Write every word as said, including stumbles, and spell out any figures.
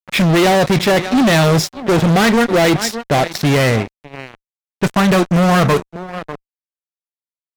Reality Check emails, go to migrant rights dot c a. To find out more about